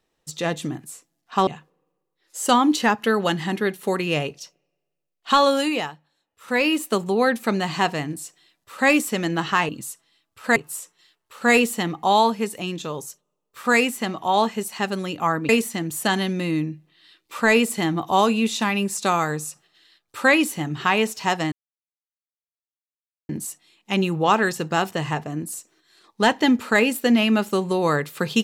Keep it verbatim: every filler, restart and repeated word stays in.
judgments. Hallelujah. Psalm chapter one forty-eight. Hallelujah. Praise the Lord from the heavens. Praise him in the heights. Praise. Praise him, all his angels. Praise him, all his heavenly army. Praise him, sun and moon. Praise him, all you shining stars. Praise him, highest heavens, and you waters above the heavens. Let them praise the name of the Lord, for he